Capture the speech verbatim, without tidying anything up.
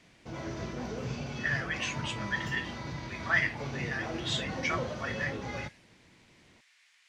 Our instruments were mended. We may have got the able to see the trouble way back.